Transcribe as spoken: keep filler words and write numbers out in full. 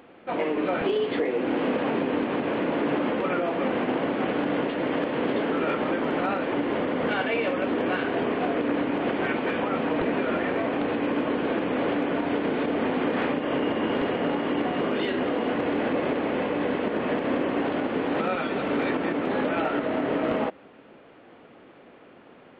And B tree. Put it over. No, no ponemos nada. No, no hay que poner nada. Hacemos un poquito de aire.